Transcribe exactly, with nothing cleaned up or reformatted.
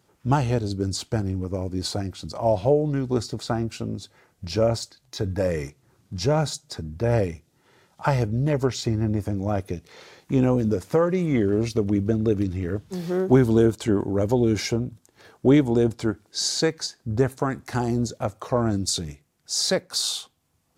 My head has been spinning with all these sanctions. A whole new list of sanctions just today. Just today. I have never seen anything like it. You know, in the thirty years that we've been living here, mm-hmm. we've lived through revolution. We've lived through six different kinds of currency. Six.